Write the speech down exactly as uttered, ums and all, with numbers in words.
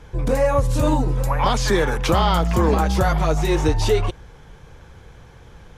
Bells too. My shit a drive through. My trap house is a chicken.